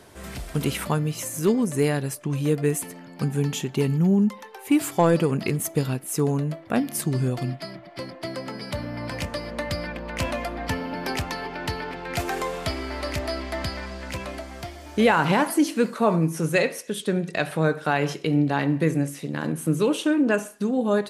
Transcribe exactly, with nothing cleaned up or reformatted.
Und ich freue mich so sehr, dass du hier bist und wünsche dir nun viel Freude und Inspiration beim Zuhören. Ja, herzlich willkommen zu Selbstbestimmt erfolgreich in deinen Business-Finanzen. So schön, dass du heute